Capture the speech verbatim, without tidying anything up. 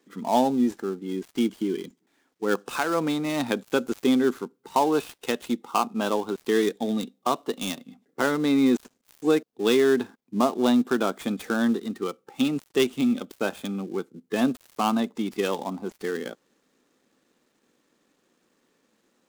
from AllMusic Review, Steve Huey. Where Pyromania had set the standard for polished, catchy pop metal, Hysteria only upped the ante. Pyromania's slick, layered, Mutt-Lange production turned into a painstaking obsession with dense sonic detail on Hysteria.